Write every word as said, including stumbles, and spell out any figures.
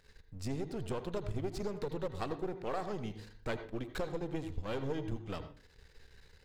যেহেতু যতটা ভেবেছিলাম ততটা ভালো করে পড়া হয়নি, তাই পরীক্ষার হলে বেশ ভয়ে ভয়ে ঢুকলাম।